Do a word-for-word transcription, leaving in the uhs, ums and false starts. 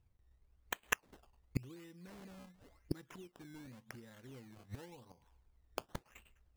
Dwe meno matye ki muni pyeraryo i aboro.